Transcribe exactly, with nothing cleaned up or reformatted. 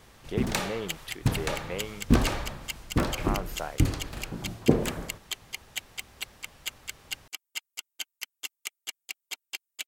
gave name to their main town site.